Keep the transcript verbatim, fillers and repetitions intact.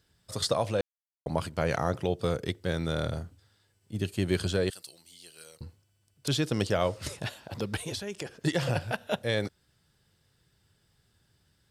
tachtigste aflevering mag ik bij je aankloppen. Ik ben uh, iedere keer weer gezegend om hier uh, te zitten met jou. Ja, dat ben je zeker. Ja, en